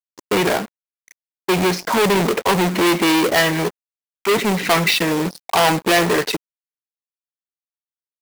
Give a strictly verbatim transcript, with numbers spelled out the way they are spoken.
data. We use coding with O B three D and routing functions on Blender to